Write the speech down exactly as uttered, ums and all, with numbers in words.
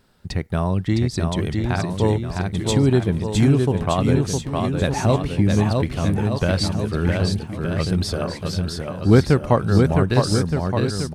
technologies, technologies into impactful, impactful intuitive, and beautiful products that help humans become the best version of themselves. With their partner, with their partner,